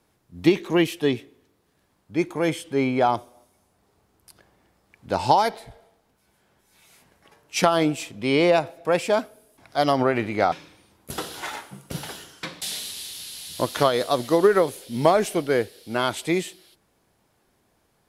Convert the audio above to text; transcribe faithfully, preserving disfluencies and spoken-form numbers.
decrease the, decrease the, uh, the height, change the air pressure, and I'm ready to go. Okay, I've got rid of most of the nasties.